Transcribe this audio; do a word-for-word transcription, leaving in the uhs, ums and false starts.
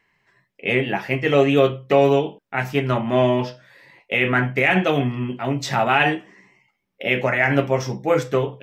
Eh, la gente lo dio todo haciendo mos, eh, manteando a un, a un chaval, eh, coreando por supuesto.